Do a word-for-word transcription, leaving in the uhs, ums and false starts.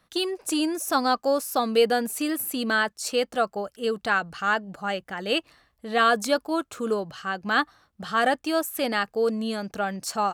सिक्किम चिनसँगको संवेदनशील सीमा क्षेत्रको एउटा भाग भएकाले राज्यको ठुलो भागमा भारतीय सेनाको नियन्त्रण छ।